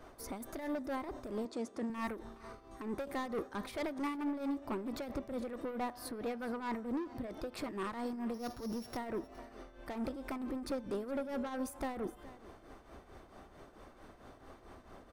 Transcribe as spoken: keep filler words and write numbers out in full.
శాస్త్రాల ద్వారా తెలియచేస్తున్నారు. అంతేకాదు అక్షర జ్ఞానం లేని కొండ జాతి ప్రజలు కూడా సూర్య భగవానుడిని ప్రత్యక్ష నారాయణుడిగా పూజిస్తారు, కంటికి కనిపించే దేవుడిగా భావిస్తారు.